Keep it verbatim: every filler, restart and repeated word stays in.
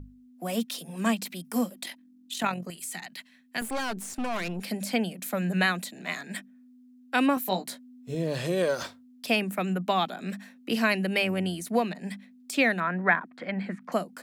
Waking might be good, Shangli said, as loud snoring continued from the mountain man. A muffled, "Here, here," came from the bottom, behind the Maiwanese woman, Tiernan wrapped in his cloak,